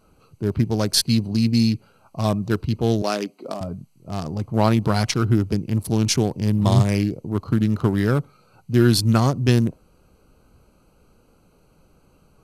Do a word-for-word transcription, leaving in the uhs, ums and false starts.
There are people like Steve Levy. Um, there are people like uh, uh, like Ronnie Bratcher who have been influential in my recruiting career. There's not been